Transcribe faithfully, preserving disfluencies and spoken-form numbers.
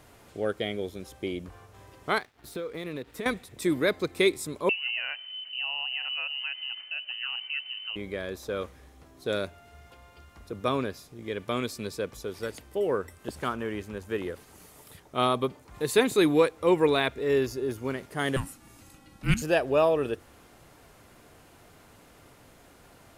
work angles and speed. Alright, so in an attempt to replicate some o you guys, so it's a it's a bonus. You get a bonus in this episode, so that's four discontinuities in this video. Uh, but essentially what overlap is is when it kind of each of that weld or the